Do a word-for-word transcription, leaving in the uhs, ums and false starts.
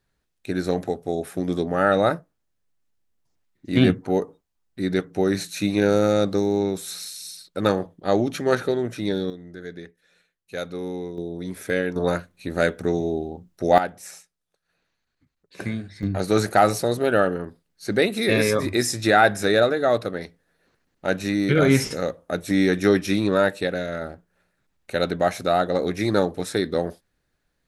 que eles vão pro, pro fundo do mar lá. E Sim. depois, e depois tinha dos. ah, Não, a última acho que eu não tinha no D V D. Que é a do inferno lá, que vai pro, pro Hades. Sim, sim. As doze casas são as melhores mesmo. Se bem que É, esse, de- eu. esse de Hades aí era legal também. A de, Viu as- esse? a, a de, a de Odin lá, que era, que era debaixo da água. lá- Odin não, Poseidon.